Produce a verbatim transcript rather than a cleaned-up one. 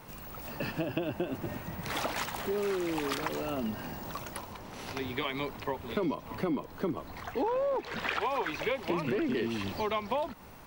Whoa, well done. So you got him up properly. Come up, come up, come up. Oh! Whoa, he's good one. He's biggish. Hold on, Bob.